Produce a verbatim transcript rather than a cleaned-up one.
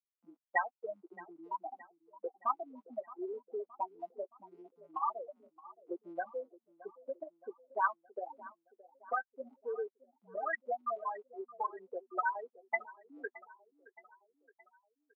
the self-built dilemma, the combination of real-estate financial planning and modeling with numbers specific to South Bend, plus included more generalized recordings of lives and fears.